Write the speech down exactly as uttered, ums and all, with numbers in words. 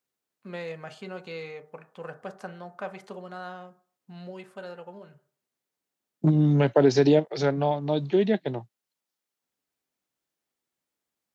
Me imagino que por tu respuesta nunca has visto como nada muy fuera de lo común. Mm, me parecería, o sea, no no, yo diría que no.